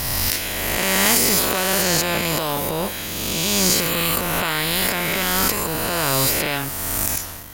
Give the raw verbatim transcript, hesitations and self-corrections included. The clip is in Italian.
Si squadra tre anni dopo vince con i compagni il campionato e Coppa d'Austria.